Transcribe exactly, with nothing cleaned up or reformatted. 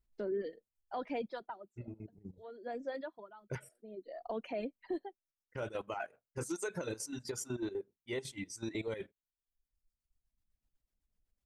就是 OK 就到这、嗯嗯、我人生就活到这，你也觉得 OK 可能吧，可是这可能是就是也许是因为